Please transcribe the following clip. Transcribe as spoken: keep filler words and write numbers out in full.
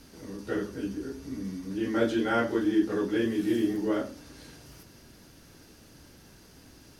per gli immaginabili problemi di lingua